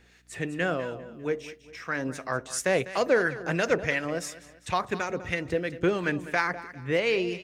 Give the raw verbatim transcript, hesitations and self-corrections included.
to know which trends are to stay. Other another panelist talked about a pandemic boom. In fact, they